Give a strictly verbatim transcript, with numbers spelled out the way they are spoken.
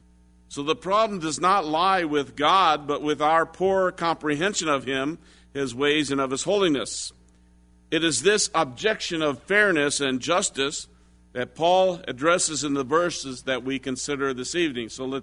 So the problem does not lie with God, but with our poor comprehension of him, his ways, and of his holiness. It is this objection of fairness and justice that Paul addresses in the verses that we consider this evening. So let's